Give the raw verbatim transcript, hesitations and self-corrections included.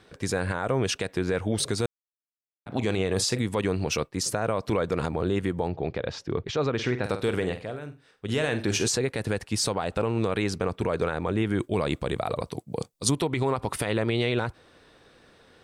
tizenhárom és kétezer-húsz között ugyanilyen összegű vagyont mosott tisztára a tulajdonában lévő bankon keresztül. És azzal is vétett a törvények ellen, hogy jelentős összegeket vett ki szabálytalanul a részben a tulajdonában lévő olajipari vállalatokból. Az utóbbi hónapok fejleményei lát